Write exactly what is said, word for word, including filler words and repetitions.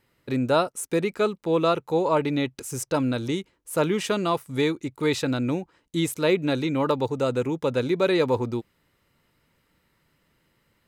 ರಿಂದ spherical polar coordinate ಸಿಸ್ಟಮ್ನಲ್ಲಿ solution of wave equation ಅನ್ನು ಈ ಸ್ಲೈಡ್ ನಲ್ಲಿ ನೋಡಬಹುದಾದ ರೂಪದಲ್ಲಿ ಬರೆಯಬಹುದು.